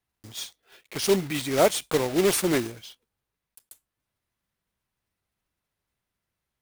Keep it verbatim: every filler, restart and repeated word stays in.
que són vigilats per algunes femelles.